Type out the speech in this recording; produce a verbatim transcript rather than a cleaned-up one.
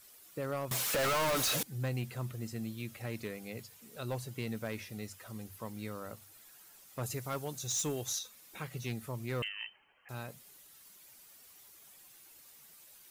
There are there aren't many companies in the U K doing it. A lot of the innovation is coming from Europe. But if I want to source packaging from Europe, uh,